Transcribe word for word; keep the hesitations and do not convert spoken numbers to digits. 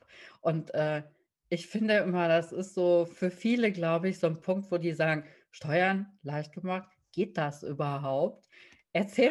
Und, äh, ich finde immer, das ist so für viele, glaube ich, so 'n Punkt, wo die sagen: „Steuern leicht gemacht, geht das überhaupt?“ Erzähl